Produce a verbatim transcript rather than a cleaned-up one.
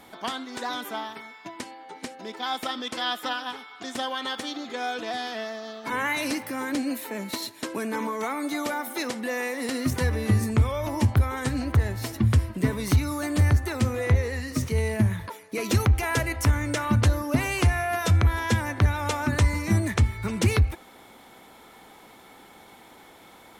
upon the dancer. Mikasa, Mikasa, this I wanna be the girl there. I confess, when I'm around you I feel blessed. There is no contest. There is you and there's the rest, yeah. Yeah, you got it turned all the way up, my darling. I'm deep.